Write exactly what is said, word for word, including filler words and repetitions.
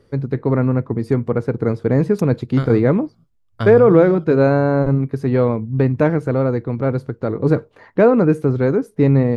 te cobran una comisión por hacer transferencias, una chiquita, Ah, digamos, pero ah, luego te dan, qué sé yo, ventajas a la hora de comprar respecto a algo. O sea, cada una de estas redes tiene